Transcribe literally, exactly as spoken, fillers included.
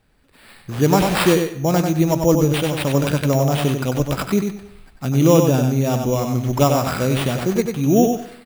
זה משהו שבוא נגיד אם הפועל באר שבע עכשיו הולכת לעונה של קרבות תחתית, אני לא יודע מי המבוגר האחראי שיעשה זה, כי הוא